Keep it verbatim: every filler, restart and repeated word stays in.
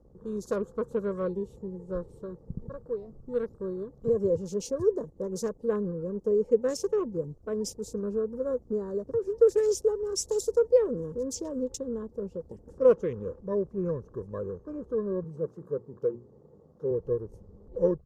I tam spacerowaliśmy zawsze. Brakuje. Brakuje. Ja wierzę, że się uda. Jak zaplanują, to i chyba zrobią. Pani słyszy może odwrotnie, ale dużo jest dla miasta zrobione. Więc ja liczę na to, że tak. Raczej nie. Mało pieniążków mają. To nie chcą robić na przykład tutaj koło torów. Od